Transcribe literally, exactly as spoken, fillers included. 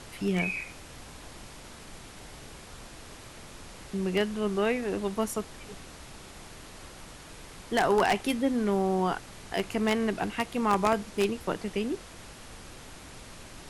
فيها بجد والله ببسط. لا واكيد انه كمان نبقى نحكي مع بعض تاني في وقت تاني.